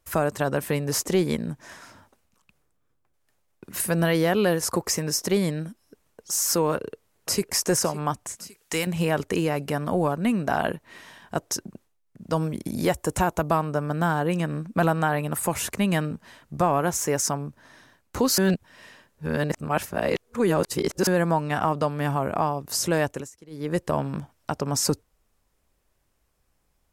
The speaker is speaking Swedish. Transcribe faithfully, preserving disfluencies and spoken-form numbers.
företrädare för industrin. För när det gäller skogsindustrin så tycks det som att det är en helt egen ordning där. Att de jättetäta banden med näringen, mellan näringen och forskningen bara ses som positivt. Varför? Så är det många av dem jag har avslöjat eller skrivit om att de har suttit